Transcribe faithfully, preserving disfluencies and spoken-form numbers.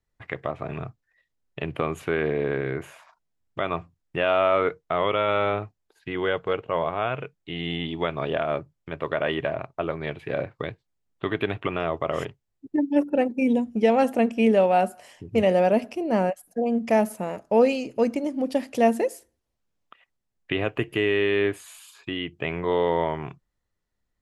que pasan, ¿no? Entonces, bueno, ya ahora sí voy a poder trabajar y bueno, ya me tocará ir a, a la universidad después. ¿Tú qué tienes planeado para hoy? Ya más tranquilo, ya más tranquilo vas. Ujú. Mira, la verdad es que nada, estoy en casa. Hoy, hoy tienes muchas clases. Fíjate que sí tengo.